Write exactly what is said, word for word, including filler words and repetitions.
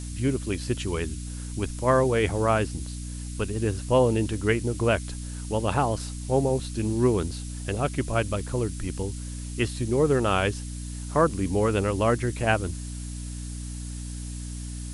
beautifully situated, with faraway horizons, but it has fallen into great neglect, while the house, almost in ruins and occupied by colored people, is to northern eyes hardly more than a larger cabin.